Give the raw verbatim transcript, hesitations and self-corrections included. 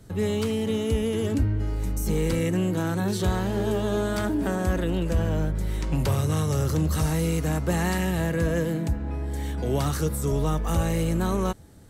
берем сенің ғана жанарыңда. Балалығым қайда бәрі, уақыт зулап айнала.